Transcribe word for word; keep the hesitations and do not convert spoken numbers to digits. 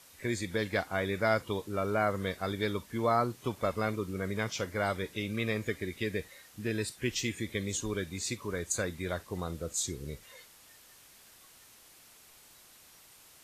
La crisi belga ha elevato l'allarme a livello più alto, parlando di una minaccia grave e imminente che richiede delle specifiche misure di sicurezza e di raccomandazioni.